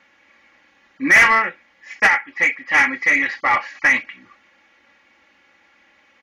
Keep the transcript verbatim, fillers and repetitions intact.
Never stop to take the time to tell your spouse thank you.